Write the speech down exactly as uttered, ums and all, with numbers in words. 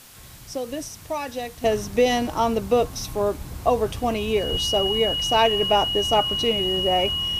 So this project has been on the books for over twenty years, so we are excited about this opportunity today.